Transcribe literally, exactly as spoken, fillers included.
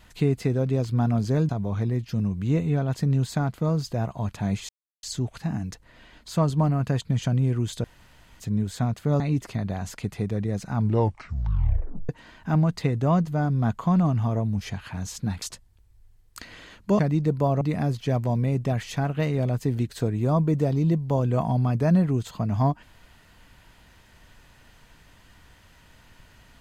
که تعدادی از منازل سواحل جنوبی ایالت نیو ساوت ولز در آتش سوختند. سازمان آتش نشانی روستا نیو ساوت ولز تایید کرده است که تعدادی از املاک اما تعداد و مکان آنها را مشخص نکرد. با شدید بارانی از جوامع در شرق ایالت ویکتوریا به دلیل بالا آمدن رودخانه‌ها